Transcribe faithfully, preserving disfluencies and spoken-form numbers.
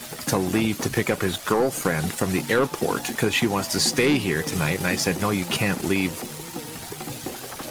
to leave to pick up his girlfriend from the airport because she wants to stay here tonight. And I said, no, you can't leave